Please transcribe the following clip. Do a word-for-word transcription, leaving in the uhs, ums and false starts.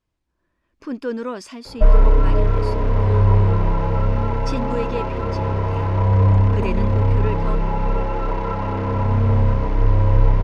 푼돈으로 살 수 있도록 마련했습니다. 친구에게 편지할 때 그대는 우표를 더